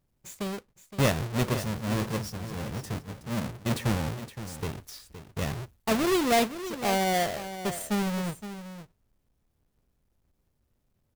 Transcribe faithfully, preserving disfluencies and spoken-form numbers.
State, state. Yeah, Nicholson, yeah. Nicholson's uh, internal, internal, internal states. Yeah. I really liked uh, the scene